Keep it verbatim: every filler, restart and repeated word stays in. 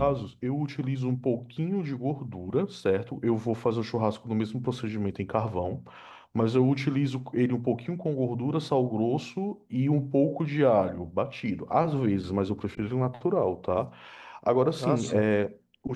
casos, eu utilizo um pouquinho de gordura, certo? Eu vou fazer o churrasco no mesmo procedimento em carvão, mas eu utilizo ele um pouquinho com gordura, sal grosso e um pouco de alho batido. Às vezes, mas eu prefiro ele natural, tá? Agora sim, Nossa. é,